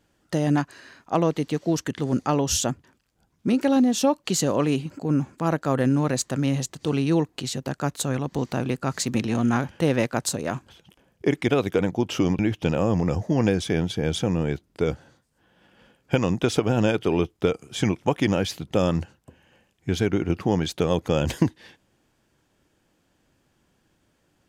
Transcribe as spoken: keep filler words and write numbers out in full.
Aloitit jo kuusikymmentäluvun alussa. Minkälainen shokki se oli, kun Varkauden nuoresta miehestä tuli julkkis, jota katsoi lopulta yli kaksi miljoonaa T V-katsojaa? Erkki Raatikainen kutsui yhtenä aamuna huoneeseensa ja sanoi, että hän on tässä vähän ajatellut, että sinut vakinaistetaan ja se ryhdyt huomista alkaen